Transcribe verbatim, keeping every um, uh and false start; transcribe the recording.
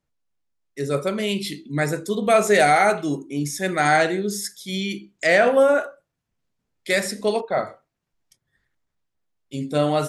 Exatamente, mas é tudo baseado em cenários que ela quer se colocar. Então, às